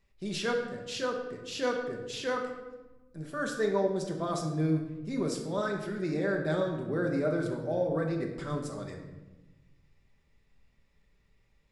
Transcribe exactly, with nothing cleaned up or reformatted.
He shook and shook and shook and shook, and the first thing old Mister Possum knew, he was flying through the air down to where the others were all ready to pounce on him.